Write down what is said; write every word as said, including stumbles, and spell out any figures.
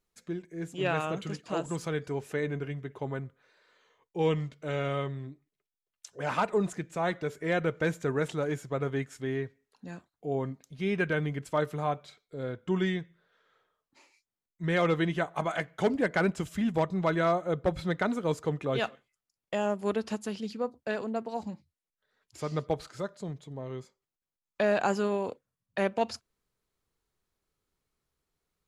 Bild ist und ja, lässt natürlich auch noch seine Trophäen in den Ring bekommen. Und ähm, er hat uns gezeigt, dass er der beste Wrestler ist bei der W X W. Ja. Und jeder, der den Zweifel hat, äh, Dulli, mehr oder weniger, aber er kommt ja gar nicht zu viel Worten, weil ja äh, Bobs McGuns rauskommt gleich. Ja, er wurde tatsächlich über, äh, unterbrochen. Was hat denn der Bobs gesagt zum, zum Marius? Äh, also, äh, Bobs